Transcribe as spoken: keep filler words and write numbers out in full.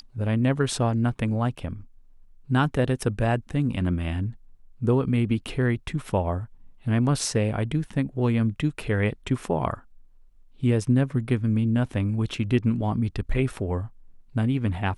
that I never saw nothing like him. Not that it's a bad thing in a man, though it may be carried too far, and I must say I do think William do carry it too far. He has never given me nothing which he didn't want me to pay for, not even half